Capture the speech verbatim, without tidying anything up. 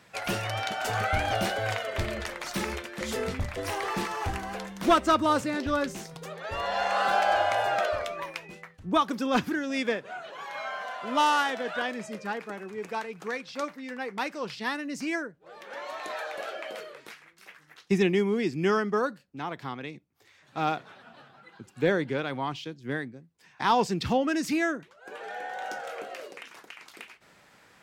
What's up, Los Angeles? Welcome to Love It or Leave It. Live at Dynasty Typewriter. We have got a great show for you tonight. Michael Shannon is here. He's in a new movie. It's Nuremberg, not a comedy. Uh, it's very good. I watched it. It's very good. Allison Tolman is here.